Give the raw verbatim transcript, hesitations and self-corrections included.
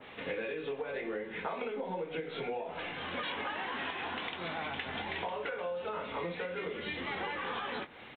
and that is a wedding ring, I'm going to go home and drink some water. I'll do it all the time. I'm going to start doing it.